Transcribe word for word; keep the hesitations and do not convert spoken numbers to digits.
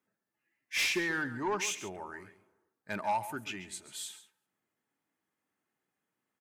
Share your story and offer Jesus.